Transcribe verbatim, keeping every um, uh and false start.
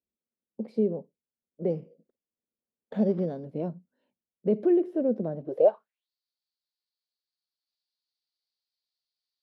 혹시 뭐 네. 다르진 않으세요? 넷플릭스로도 많이 보세요?